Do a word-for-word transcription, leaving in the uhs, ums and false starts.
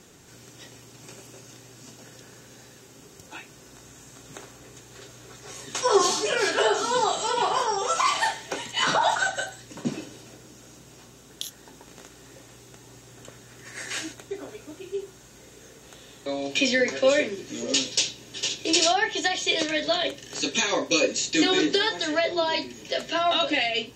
Because you're recording. Anymore? Because I see the red light. It's the power button, stupid. No, not the red light. The power button. Okay.